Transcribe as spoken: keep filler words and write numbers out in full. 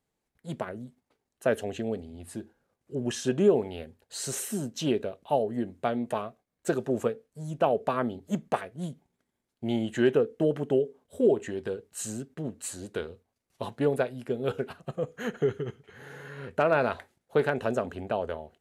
一百亿。再重新问你一次，五十六年十四届的奥运颁发这个部分一到八名一百亿，你觉得多不多，或觉得值不值得？哦，不用再一跟二了。当然了，会看团长频道的哦，